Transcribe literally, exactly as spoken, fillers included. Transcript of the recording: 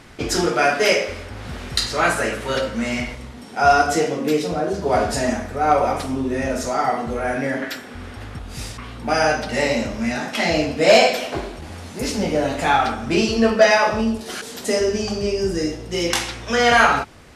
Into it about that. So I say, fuck it, man. Uh, I tell my bitch, I'm like, let's go out of town. Cause I, I'm from Louisiana, so I always go down there. My damn, man, I came back. This nigga done called a meeting about me. Telling these niggas that, that man, I'm